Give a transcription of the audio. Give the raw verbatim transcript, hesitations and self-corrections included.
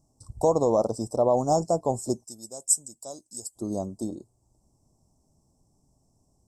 Córdoba registraba una alta conflictividad sindical y estudiantil.